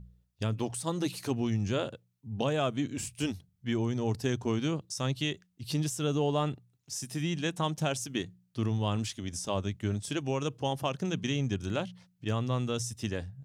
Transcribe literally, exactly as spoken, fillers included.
Yani doksan dakika boyunca bayağı bir üstün bir oyun ortaya koydu. Sanki ikinci sırada olan City değil de tam tersi bir durum varmış gibiydi sahadaki görüntüsüyle. Bu arada puan farkını da bire indirdiler. Bir yandan da City ile